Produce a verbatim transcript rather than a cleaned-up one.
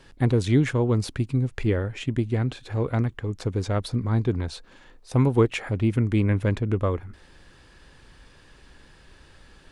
And as usual, when speaking of Pierre, she began to tell anecdotes of his absent-mindedness, some of which had even been invented about him.